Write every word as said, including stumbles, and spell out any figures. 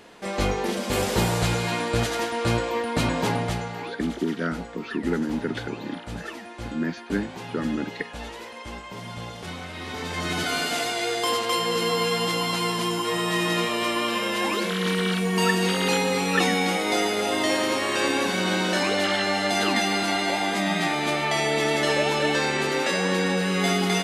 S'intuirà possiblement el seu oncle, el mestre Joan Marquès.